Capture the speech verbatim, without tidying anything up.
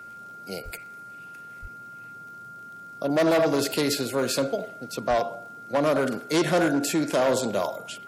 Incorporated. On one level, this case is very simple. It's about eight hundred two thousand dollars.